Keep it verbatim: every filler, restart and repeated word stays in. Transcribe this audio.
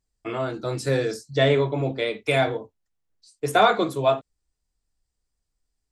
¿no? Entonces ya llegó como que, ¿qué hago? Estaba con su vato.